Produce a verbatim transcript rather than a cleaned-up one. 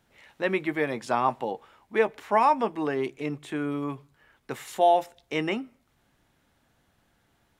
Let me give you an example. We are probably into the fourth inning